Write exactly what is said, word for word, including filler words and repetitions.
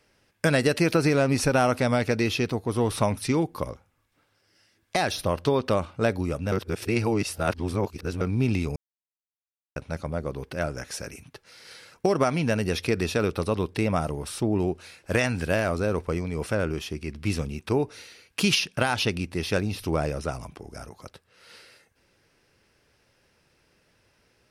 Ön egyetért az élelmiszerárak emelkedését okozó szankciókkal? Elstartolt a legújabb nevező fréhóisztárlózókítezben millió a megadott elvek szerint. Orbán minden egyes kérdés előtt az adott témáról szóló rendre az Európai Unió felelősségét bizonyító, kis rásegítéssel instruálja az állampolgárokat.